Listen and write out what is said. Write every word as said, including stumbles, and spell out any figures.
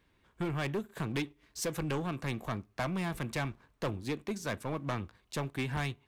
Huyện Hoài Đức khẳng định sẽ phấn đấu hoàn thành khoảng tám mươi hai phần trăm tổng diện tích giải phóng mặt bằng trong quý hai